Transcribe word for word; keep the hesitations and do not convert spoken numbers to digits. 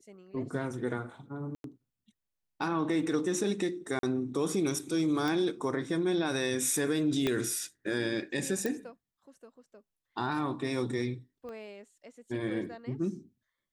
¿Es en inglés? Lucas Graham. Ah, ok, creo que es el que cantó, si no estoy mal, corrígeme la de Seven Years. Eh, ¿es Sí, ese? justo, justo, justo. Ah, ok, ok. Pues ese chico es Eh, danés ujú.